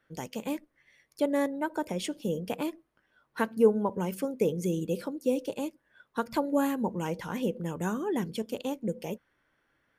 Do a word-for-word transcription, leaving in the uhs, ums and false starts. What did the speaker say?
tại cái ác, cho nên nó có thể xuất hiện cái ác, hoặc dùng một loại phương tiện gì để khống chế cái ác, hoặc thông qua một loại thỏa hiệp nào đó làm cho cái ác được cải